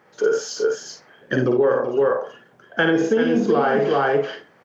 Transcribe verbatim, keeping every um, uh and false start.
this, this in the world, world. And it seems like, like